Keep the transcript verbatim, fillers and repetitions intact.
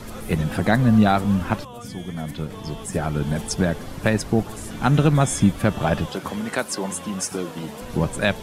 In den vergangenen Jahren hat das sogenannte soziale Netzwerk Facebook andere massiv verbreitete Kommunikationsdienste wie WhatsApp,